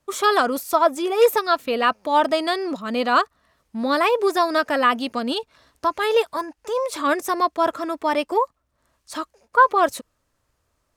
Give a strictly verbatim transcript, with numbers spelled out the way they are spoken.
कौशलहरू सजिलैसँग फेला पर्दैनन् भनेर मलाई बुझाउनका लागि पनि तपाईँले अन्तिम क्षणसम्म पर्खनुपरेको? छक्क पर्छु।